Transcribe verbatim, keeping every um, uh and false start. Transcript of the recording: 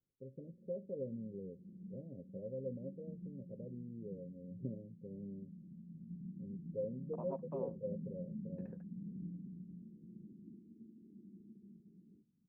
praticamente só falando inglês. Ah, falava alemão pra, assim, na padaria, né? Então, então demorou até pra... pra